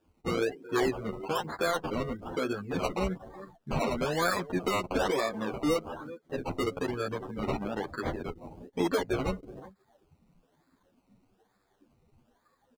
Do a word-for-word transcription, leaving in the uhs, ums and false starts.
Raised in a corn stack down in southern Michigan. You want to know why else he's got cattle out in this field? It's for putting that information out of Christmas. Well, go, Disney.